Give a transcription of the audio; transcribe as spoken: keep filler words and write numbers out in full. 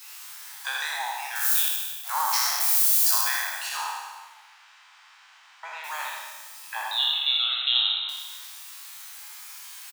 that they will neither eat nor drink till they have killed you. Are they ready? Ask.